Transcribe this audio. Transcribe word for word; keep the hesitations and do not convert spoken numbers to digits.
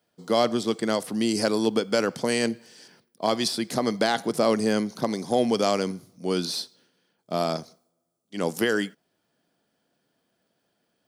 God was looking out for me, had a little bit better plan. Obviously, coming back without him, coming home without him was, uh, you know, very